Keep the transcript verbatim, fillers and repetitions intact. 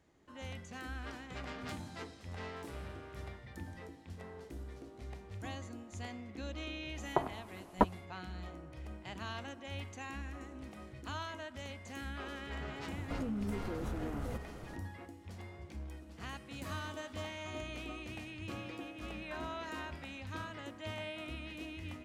Daytime. Presents and goodies and everything fine at holiday time, holiday time. Happy holiday.